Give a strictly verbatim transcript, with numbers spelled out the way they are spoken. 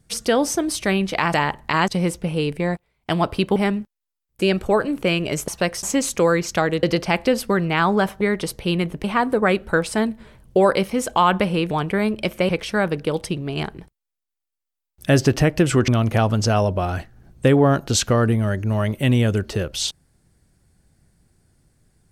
still some strange aspect as to his behavior and what people him. The important thing is that as his story started, the detectives were now left weird, just painted that they had the right person, or if his odd behavior, wondering if they had a picture of a guilty man. As detectives were checking on Calvin's alibi, they weren't discarding or ignoring any other tips.